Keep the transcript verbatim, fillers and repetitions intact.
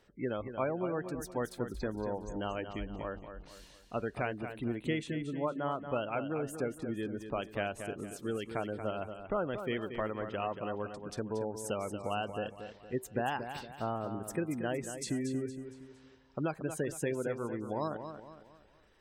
you know, I only worked in sports for the Timberwolves, and now I do more other kinds of communications and whatnot, but I'm really stoked to be doing this podcast. It was really kind of uh, probably my favorite part of my job when I worked at the Timberwolves, so I'm glad that it's back. Um, it's going to be nice to, I'm not going to say say whatever we want,